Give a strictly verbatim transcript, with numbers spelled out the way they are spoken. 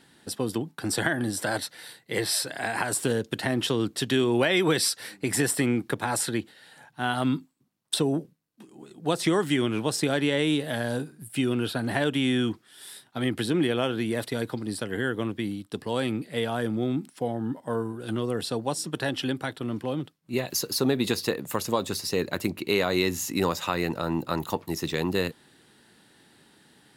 I suppose the concern is that it uh, has the potential to do away with existing capacity. Um, so what's your view on it? What's the I D A uh, view on it? And how do you, I mean, presumably a lot of the F D I companies that are here are going to be deploying A I in one form or another. So what's the potential impact on employment? Yeah, so, so maybe just to, first of all, just to say, I think A I is, you know, it's high on, on, on companies' agenda.